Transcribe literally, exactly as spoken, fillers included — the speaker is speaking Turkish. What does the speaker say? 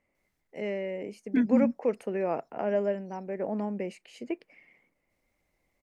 Ee, işte Hı bir hı. grup kurtuluyor aralarından böyle on on beş kişilik.